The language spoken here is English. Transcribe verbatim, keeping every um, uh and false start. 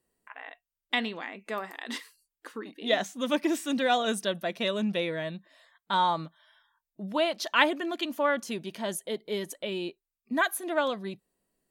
Got it. Anyway, go ahead. Creepy. Yes, The Book of Cinderella is dubbed by Kalynn Bayron, um, which I had been looking forward to because it is a, not Cinderella repeat,